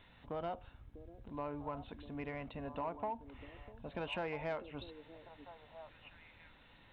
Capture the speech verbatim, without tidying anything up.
got up, low one hundred sixty meter antenna dipole. I was going to show you how it's